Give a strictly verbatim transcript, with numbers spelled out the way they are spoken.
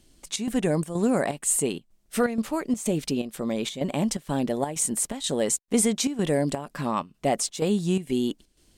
Juvederm Volure X C. For important safety information and to find a licensed specialist, visit Juvederm dot com. That's J U V